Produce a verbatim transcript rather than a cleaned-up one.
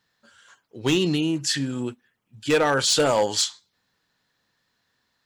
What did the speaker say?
we need to get ourselves